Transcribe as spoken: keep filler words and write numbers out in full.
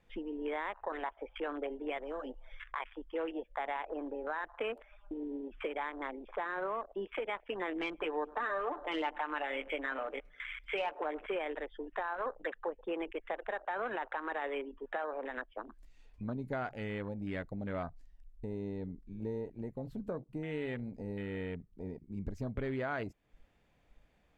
posibilidad con la sesión del día de hoy. Así que hoy estará en debate y será analizado y será finalmente votado en la Cámara de Senadores. Sea cual sea el resultado, después tiene que ser tratado en la Cámara de Diputados de la Nación. Mónica, eh, buen día, ¿cómo le va? Eh, le, le consulto qué eh, eh, impresión previa hay